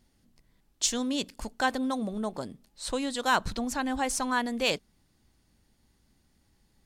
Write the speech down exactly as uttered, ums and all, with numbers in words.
주 및 국가등록 목록은 소유주가 부동산을 활성화하는 데